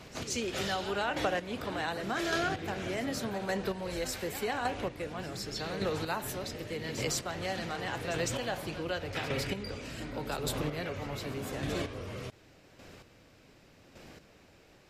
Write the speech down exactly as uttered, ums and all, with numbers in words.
Sí, inaugurar para mí como alemana también es un momento muy especial porque, bueno, se saben los lazos que tienen España y Alemania a través de la figura de Carlos quinto, o Carlos primero, como se dice aquí.